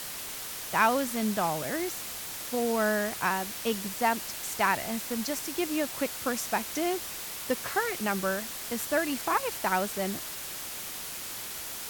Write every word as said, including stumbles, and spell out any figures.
thousand dollars for uh, exempt status. And just to give you a quick perspective, the current number is thirty-five thousand